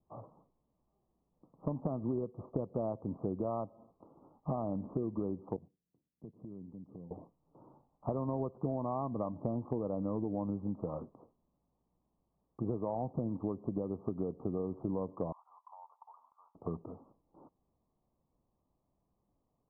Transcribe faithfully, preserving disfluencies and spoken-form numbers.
Sometimes we have to step back and say, God, I am so grateful that you're in control. I don't know what's going on, but I'm thankful that I know the one who's in charge. Because all things work together for good to those who love God and are called according to his purpose.